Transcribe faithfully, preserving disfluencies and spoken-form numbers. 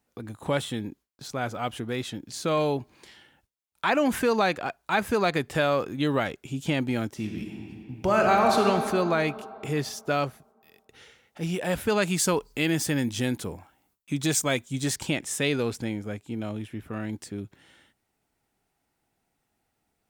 like a question slash observation. So I don't feel like I, I feel like I tell you're right. He can't be on T V, but I also don't feel like his stuff. He, I feel like he's so innocent and gentle. You just like you just can't say those things. Like, you know, he's referring to